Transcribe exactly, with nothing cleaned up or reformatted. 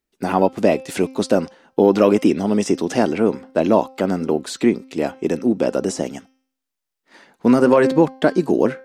när han var på väg till frukosten och dragit in honom i sitt hotellrum där lakanen låg skrynkliga i den obäddade sängen. Hon hade varit borta igår